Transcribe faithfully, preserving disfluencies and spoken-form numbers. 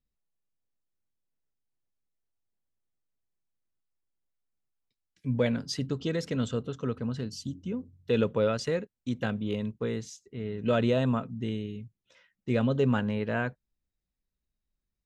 Bueno, si tú quieres que nosotros coloquemos el sitio, te lo puedo hacer y también pues eh, lo haría de, ma- de, digamos, de manera